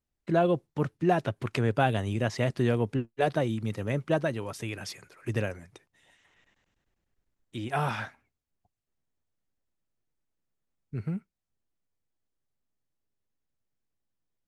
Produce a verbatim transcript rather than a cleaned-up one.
Lo hago por plata, porque me pagan y gracias a esto yo hago plata y mientras me den plata yo voy a seguir haciéndolo, literalmente. Y, ah, ujú,